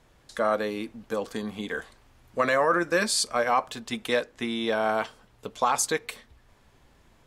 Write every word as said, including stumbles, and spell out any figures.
It's got a built-in heater. When I ordered this, I opted to get the uh, the plastic